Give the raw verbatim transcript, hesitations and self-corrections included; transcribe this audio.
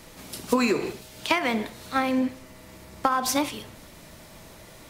Who are you? Kevin. I'm Bob's nephew.